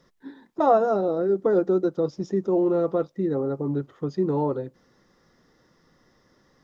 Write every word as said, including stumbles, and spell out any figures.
No, no, no, e poi ti ho detto, ho assistito a una partita, quella con il Frosinone.